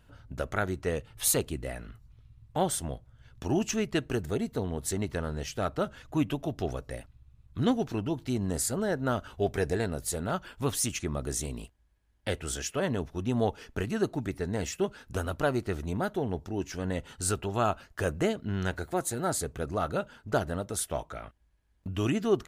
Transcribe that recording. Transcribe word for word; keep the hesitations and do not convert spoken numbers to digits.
да правите всеки ден. Осмо. Проучвайте предварително цените на нещата, които купувате. Много продукти не са на една определена цена във всички магазини. Ето защо е необходимо, преди да купите нещо, да направите внимателно проучване за това къде, на каква цена се предлага дадената стока. Дори да откриете